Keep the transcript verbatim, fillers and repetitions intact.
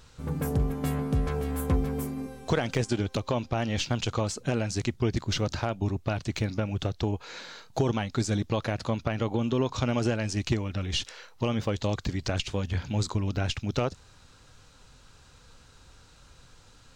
Korán kezdődött a kampány, és nem csak az ellenzéki politikusokat háborúpártiként bemutató kormányközeli plakátkampányra gondolok, hanem az ellenzéki oldal is valamifajta aktivitást vagy mozgolódást mutat.